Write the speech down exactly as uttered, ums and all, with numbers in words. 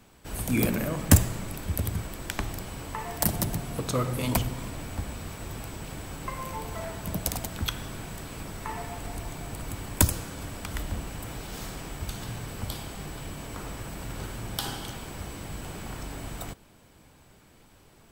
U N L author engine.